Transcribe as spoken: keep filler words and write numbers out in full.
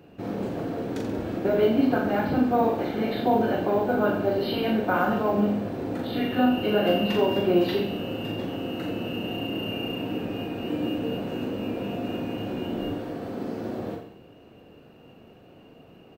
Vær venligst opmærksom på, at fleksrummet er forbeholdt passagerer med barnevogne, cykler eller anden stor bagage.